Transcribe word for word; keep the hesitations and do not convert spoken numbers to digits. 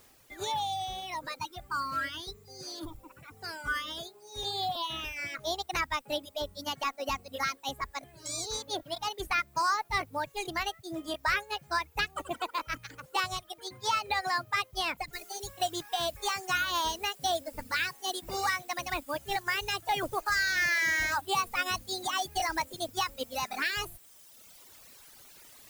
Yeay, lompat lagi, poing. Poing. Ini kenapa Krabby Patty-nya jatuh-jatuh di lantai seperti ini? Ini kan bisa kotor. Bocil di mana tinggi banget, kocak. Jangan ketinggian dong lompatnya. Seperti ini Krabby Patty yang gak enak ya. Itu sebabnya dibuang, teman-teman. Bocil mana, coy? Wow, dia sangat tinggi. Ayo lompat sini. Siap, bila berhasil.